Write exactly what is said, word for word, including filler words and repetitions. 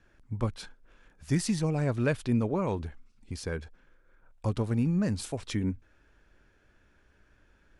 "But this is all I have left in the world," he said, "out of an immense fortune."